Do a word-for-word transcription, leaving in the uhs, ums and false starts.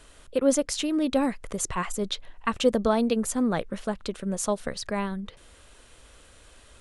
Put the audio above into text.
It was extremely dark, this passage, after the blinding sunlight reflected from the sulphurous ground.